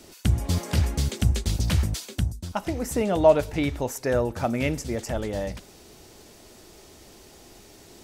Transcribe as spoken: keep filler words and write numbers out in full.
I think we're seeing a lot of people still coming into the atelier